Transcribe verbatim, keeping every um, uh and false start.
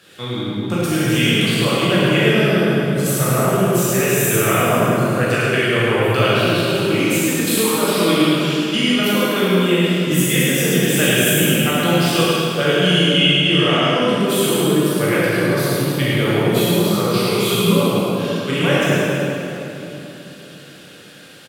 подтвердили то, что они намерены восстанавливать связь с Ираном, хотят переговоров дальше, что в принципе-то всё хорошо идёт. И насколько мне известно, сегодня писали СМИ о том, что, э, и Иран вроде бы всё говорит в порядке, у нас идут переговоры, всё у нас хорошо, всё здорово. Понимаете?